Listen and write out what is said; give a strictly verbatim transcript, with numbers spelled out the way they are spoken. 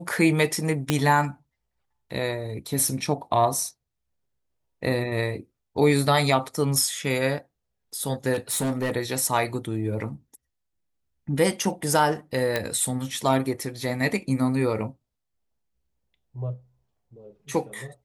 kıymetini bilen e, kesim çok az. E, O yüzden yaptığınız şeye son, de- son derece saygı duyuyorum. Ve çok güzel e, sonuçlar getireceğine de inanıyorum. Umarım. Umarım. Çok İnşallah.